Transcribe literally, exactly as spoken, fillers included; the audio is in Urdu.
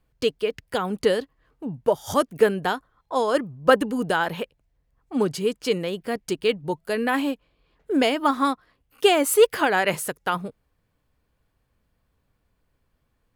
ٹکٹ کاؤنٹر بہت گندا اور بدبودار ہے۔ مجھے چنئی کا ٹکٹ بک کرنا ہے، میں وہاں کیسے کھڑا رہ سکتا ہوں؟